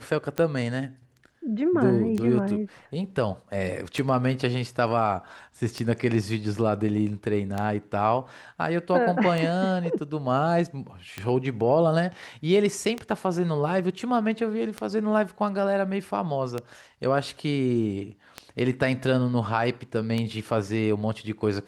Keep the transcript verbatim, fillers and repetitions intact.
Felca também, né? Do, Demais, do YouTube. demais. Então, é, ultimamente a gente estava assistindo aqueles vídeos lá dele indo treinar e tal. Aí eu tô Ah, acompanhando e tudo mais. Show de bola, né? E ele sempre tá fazendo live. Ultimamente eu vi ele fazendo live com a galera meio famosa. Eu acho que ele tá entrando no hype também de fazer um monte de coisa